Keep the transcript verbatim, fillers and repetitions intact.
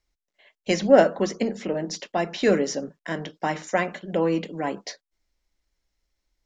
His work was influenced by Purism and by Frank Lloyd Wright.